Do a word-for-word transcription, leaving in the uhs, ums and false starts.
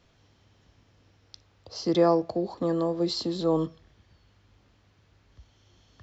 сериал кухня новый сезон